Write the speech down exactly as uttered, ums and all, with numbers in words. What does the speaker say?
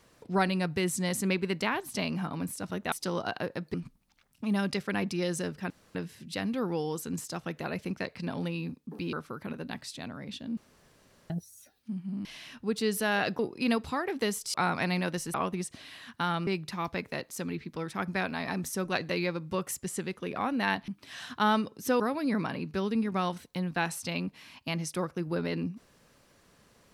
running a business and maybe the dad staying home and stuff like that. Still, a, a, you know, different ideas of kind of gender roles and stuff like that. I think that can only be for kind of the next generation. Yes. Mm-hmm. Which is, uh, you know, part of this, um, and I know this is all these um, big topic that so many people are talking about, and I, I'm so glad that you have a book specifically on that. Um, so growing your money, building your wealth, investing, and historically women